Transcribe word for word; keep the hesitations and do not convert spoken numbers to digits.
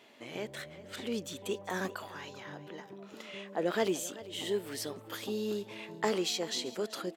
Fluidité incroyable. Alors allez-y, je vous en prie, allez chercher votre